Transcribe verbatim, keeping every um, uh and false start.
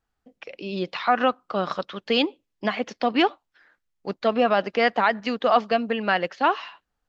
يتحرك خطوتين ناحية الطابية، والطابية بعد كده تعدي وتقف جنب الملك، صح؟